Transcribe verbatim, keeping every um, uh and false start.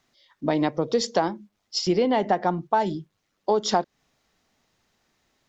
Baina protesta, sirena eta kanpai hots